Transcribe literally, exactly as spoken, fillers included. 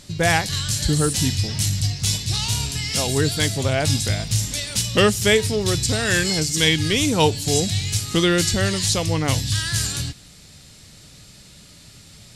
back to her people. Oh, we're thankful to have you back. Her faithful return has made me hopeful for the return of someone else.